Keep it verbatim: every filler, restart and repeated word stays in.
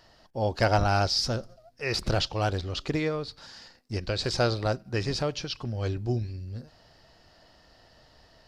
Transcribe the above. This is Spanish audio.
o que hagan las extraescolares los críos. Y entonces esas, de seis a ocho es como el boom.